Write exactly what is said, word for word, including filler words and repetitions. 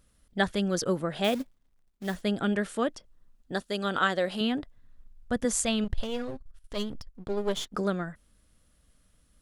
Nothing was overhead, nothing underfoot, nothing on either hand, but the same pale, faint, bluish glimmer.